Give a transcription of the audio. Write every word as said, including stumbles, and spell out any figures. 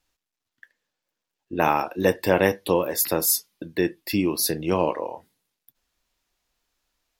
La letereto estas de tiu sinjoro.